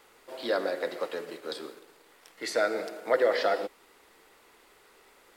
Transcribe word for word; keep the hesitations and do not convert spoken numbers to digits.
kiemelkedik a többi közül. Hiszen magyarság